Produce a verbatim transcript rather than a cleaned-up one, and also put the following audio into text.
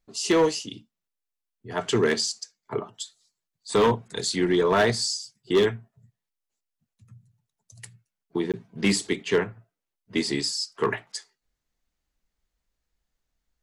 休息. You have to rest a lot. So, as you realize here, with this picture, this is correct.